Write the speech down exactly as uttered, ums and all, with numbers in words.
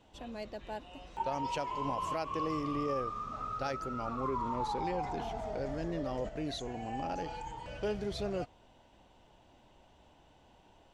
Și mai departe. Am și acum fratele Ilie, taică mi-a murit, Dumnezeu să-l ierte, și venind am aprins o lumânare pentru sănătate.